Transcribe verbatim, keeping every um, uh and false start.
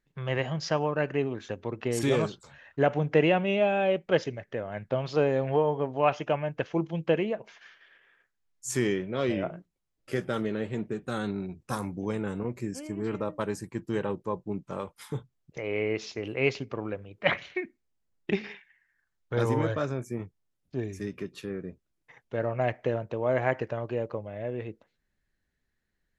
me deja un sabor agridulce porque Sí, yo no... s- es- La puntería mía es pésima, Esteban. Entonces, un juego que básicamente full puntería, uf, sí, ¿no? me Y va. que también hay gente tan, tan buena, ¿no? Que es que de verdad parece que tuviera autoapuntado. Es el, es el problemita. Así Pero me bueno, pasa, sí. sí. Sí, qué chévere. Pero nada, Esteban, te voy a dejar que tengo que ir a comer, ¿eh, viejito?